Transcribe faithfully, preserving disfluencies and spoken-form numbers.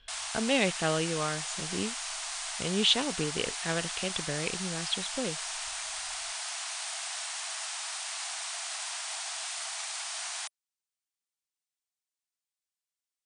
A merry fellow you are, said he, and you shall be the Abbot of Canterbury in your master's place.